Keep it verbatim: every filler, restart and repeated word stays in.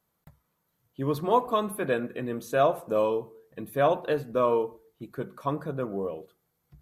He was more confident in himself though and felt as though he could conquer the world.